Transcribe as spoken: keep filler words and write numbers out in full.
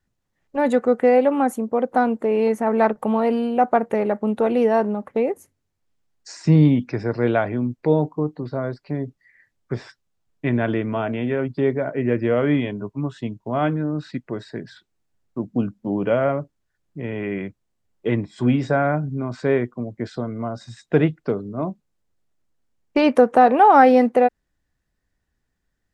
No, yo creo que de lo más importante es hablar como de la parte de la puntualidad, ¿no crees? Sí, que se relaje un poco. Tú sabes que, pues, en Alemania ella llega, ella lleva viviendo como cinco años y pues es su cultura. eh, en Suiza, no sé, como que son más estrictos, ¿no? Sí, total, no, ahí entra